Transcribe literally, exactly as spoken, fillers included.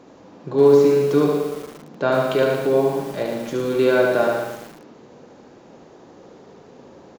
Goh Sin Tub, Tan Kian Por, and Julia Tan.